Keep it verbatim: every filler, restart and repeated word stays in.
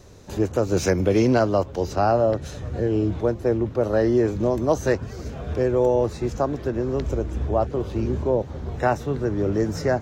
Fiestas decembrinas, las posadas, el puente de Lupe Reyes, no, no sé, pero sí estamos teniendo entre cuatro o cinco casos de violencia